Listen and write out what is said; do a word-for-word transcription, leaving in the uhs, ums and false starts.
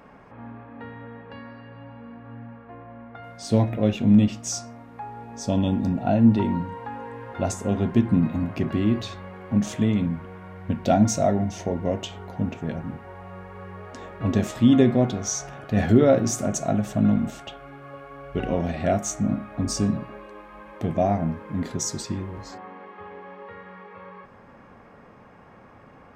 Sorgt euch um nichts, sondern in allen Dingen lasst eure Bitten in Gebet und Flehen mit Danksagung vor Gott kund werden. Und der Friede Gottes, der höher ist als alle Vernunft, wird eure Herzen und Sinn bewahren in Christus Jesus.